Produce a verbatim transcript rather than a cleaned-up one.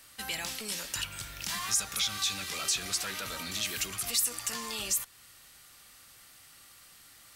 Wybierał i nie dotarł. Zapraszam cię na kolację do Starej Tawerny dziś wieczór. Wiesz co, to nie jest...